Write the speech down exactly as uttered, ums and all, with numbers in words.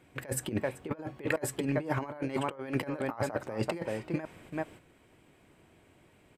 का स्किन का इसके वाला पेट का स्किन भी हमारा नेक्स्ट वेवन के अंदर आ सकता है। ठीक है, ठीक है मैं